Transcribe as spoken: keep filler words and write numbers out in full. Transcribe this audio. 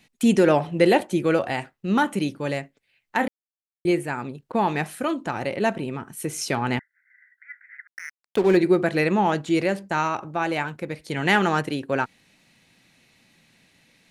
Titolo dell'articolo è "Matricole, arri gli esami, come affrontare la prima sessione". Tutto quello di cui parleremo oggi in realtà vale anche per chi non è una matricola.